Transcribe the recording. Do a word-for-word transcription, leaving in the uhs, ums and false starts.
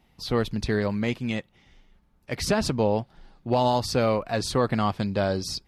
source material, making it accessible while also, as Sorkin often does,